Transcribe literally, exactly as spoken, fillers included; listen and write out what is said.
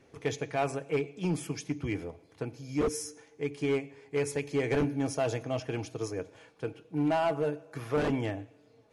porque esta casa é insubstituível. Portanto, e esse é que é, essa é que é a grande mensagem que nós queremos trazer. Portanto, nada que venha